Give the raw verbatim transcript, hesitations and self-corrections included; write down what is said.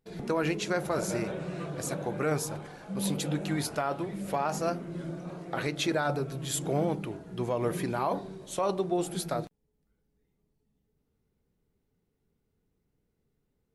Então a gente vai fazer essa cobrança no sentido que o Estado faça a retirada do desconto do valor final só do bolso do Estado.